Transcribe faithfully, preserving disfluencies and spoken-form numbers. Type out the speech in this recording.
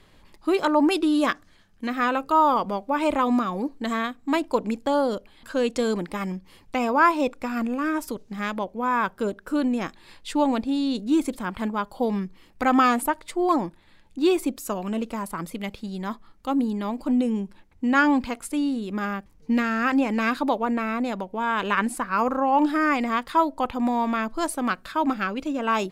เฮ้ยอารมณ์ไม่ดีอ่ะนะคะแล้วก็บอกว่าให้เราเหมานะคะไม่กดมิเตอร์เคยเจอเหมือนกันแต่ว่าเหตุการณ์ล่าสุดนะคะบอกว่าเกิดขึ้นเนี่ยช่วงวันที่ยี่สิบสามธันวาคมประมาณสักช่วงยี่สิบสองนาฬิกาสามสิบนาทีเนาะก็มีน้องคนหนึ่งนั่งแท็กซี่มาน้าเนี่ยน้าเขาบอกว่าน้าเนี่ยบอกว่าหลานสาวร้องไห้นะคะเข้ากทมมาเพื่อสมัครเข้ามหาวิทยาลัย